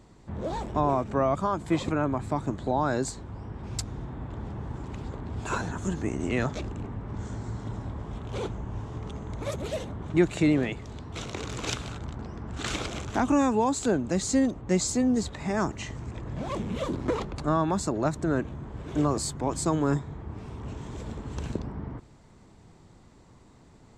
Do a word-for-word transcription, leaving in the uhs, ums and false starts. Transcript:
Oh, bro, I can't fish if I don't have my fucking pliers. No, they're not going to be in here. You're kidding me. How could I have lost them? They sit, they sit in this pouch. Oh, I must have left them at another spot somewhere.